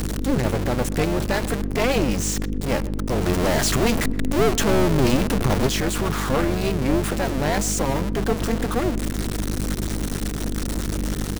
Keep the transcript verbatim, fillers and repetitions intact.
You haven't done a thing with that for days. Yet, only last week, you told me the publishers were hurrying you for that last song to complete the group.